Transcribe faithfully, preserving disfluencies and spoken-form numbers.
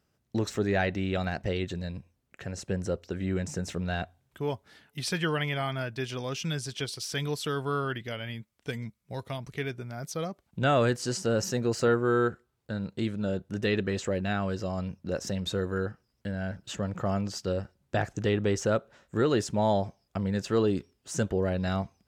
looks for the I D on that page and then kind of spins up the Vue instance from that. Cool. You said you're running it on a DigitalOcean. Is it just a single server, or do you got anything more complicated than that set up? No, it's just a single server, and even the, the database right now is on that same server. And I just run crons to back the database up. Really small. I mean, it's really simple right now.